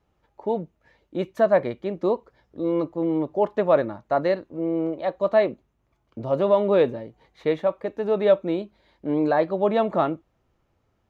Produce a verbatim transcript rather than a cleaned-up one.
খুব ইচ্ছা থাকে কিন্তু করতে পারে না, তাদের এক কথায় ধ্বজভঙ্গ হয়ে যায়। সেই সব ক্ষেত্রে যদি আপনি লাইকোপোডিয়াম খান